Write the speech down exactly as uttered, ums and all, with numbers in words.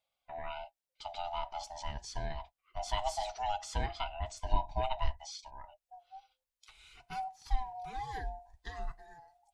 a way to do their business outside. And so this is really exciting. That's the whole point about this story. And so then,